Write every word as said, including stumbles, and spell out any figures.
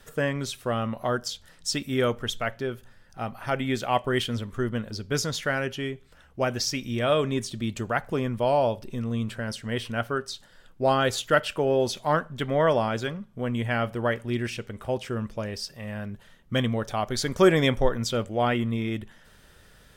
things from Art's C E O perspective, um, how to use operations improvement as a business strategy, why the C E O needs to be directly involved in lean transformation efforts, why stretch goals aren't demoralizing when you have the right leadership and culture in place, and many more topics, including the importance of why you need